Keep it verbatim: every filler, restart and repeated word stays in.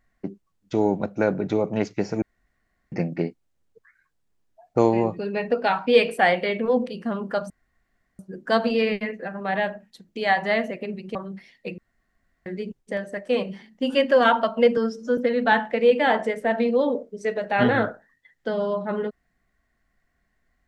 जो मतलब जो अपने स्पेशल देंगे। तो बिल्कुल, मैं तो काफी एक्साइटेड हूँ कि हम कब कब ये हमारा छुट्टी आ जाए, सेकंड वीक हम एक जल्दी चल सके। ठीक है, तो आप अपने दोस्तों से भी बात करिएगा, जैसा भी हो मुझे हम्म बताना। हम्म। तो हम लोग